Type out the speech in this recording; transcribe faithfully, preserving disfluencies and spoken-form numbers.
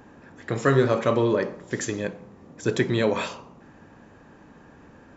I confirm you'll have trouble like fixing it, because it took me a while.